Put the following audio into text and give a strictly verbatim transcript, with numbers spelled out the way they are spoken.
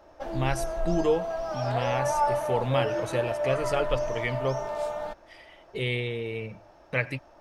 más puro y más eh, formal. O sea, las clases altas, por ejemplo, eh, practican